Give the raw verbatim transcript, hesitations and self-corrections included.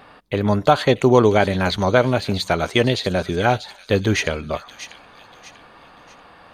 El montaje tuvo lugar en las modernas instalaciones en la ciudad de Düsseldorf.